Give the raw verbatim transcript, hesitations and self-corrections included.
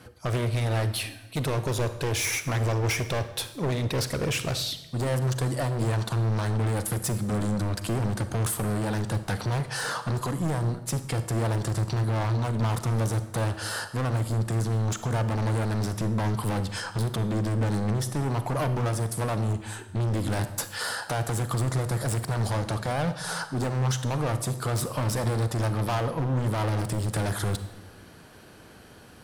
a végén egy kidolgozott és megvalósított új intézkedés lesz. Ugye ez most egy en gé em tanulmányból, illetve cikkből indult ki, amit a Portfolio jelentettek meg. Amikor ilyen cikket jelentetett meg a Nagy Márton vezette valamelyik intézmény, most korábban a Magyar Nemzeti Bank, vagy az utóbbi időben egy minisztérium, akkor abból azért valami mindig lett. Tehát ezek az ötletek, ezek nem haltak el. Ugye most maga a cikk az, az eredetileg a váll- új vállalati hitelekről